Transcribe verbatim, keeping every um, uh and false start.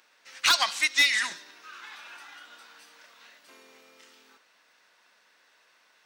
How I'm feeding you.